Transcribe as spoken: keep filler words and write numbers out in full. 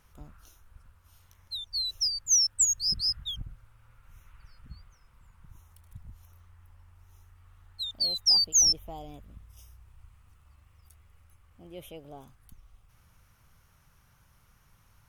But esse tá ficando diferente. Um dia eu chego lá.